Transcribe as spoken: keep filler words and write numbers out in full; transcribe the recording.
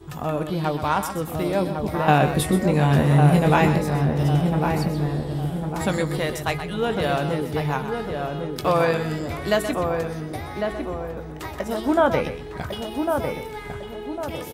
Og de har jo varslet flere upopulære beslutninger hen ad vejen, hen ad vejen, som jo kan trække yderligere ned i det her. Og øhm, lad os lige... Altså hundrede dage. Altså hundrede dage.